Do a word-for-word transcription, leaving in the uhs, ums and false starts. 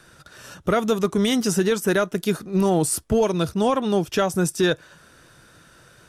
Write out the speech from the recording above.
Правда, в документе содержится ряд таких, ну, спорных норм, ну, в частности,